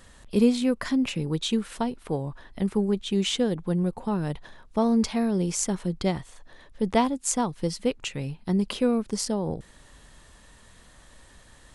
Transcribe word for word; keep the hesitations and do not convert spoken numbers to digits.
It is your country which you fight for, and for which you should, when required, voluntarily suffer death, for that itself is victory and the cure of the soul.